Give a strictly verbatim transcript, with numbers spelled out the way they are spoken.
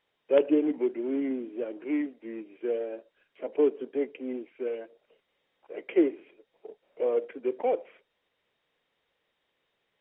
that anybody who is aggrieved is uh, supposed to take his uh, case uh, to the courts.